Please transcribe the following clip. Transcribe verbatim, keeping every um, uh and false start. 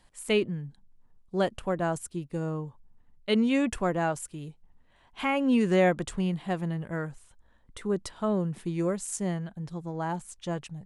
Satan, let Twardowski go. And you, Twardowski, hang you there between heaven and earth, to atone for your sin until the last judgment.